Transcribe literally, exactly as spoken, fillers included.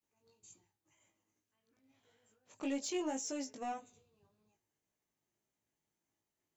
включи лосось два